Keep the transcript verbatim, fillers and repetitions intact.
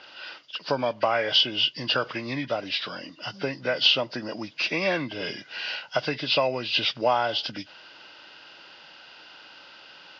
from our biases interpreting anybody's dream. I think that's something that we can do. I think it's always just wise to be